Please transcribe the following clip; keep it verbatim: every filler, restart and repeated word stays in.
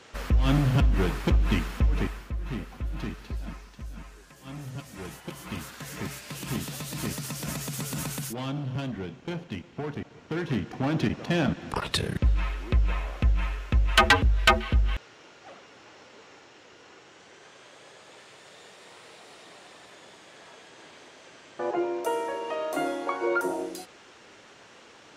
one hundred fifty, forty, fifty, fifty, one hundred fifty, fifty, one hundred fifty, forty, thirty, twenty, ten. Butter.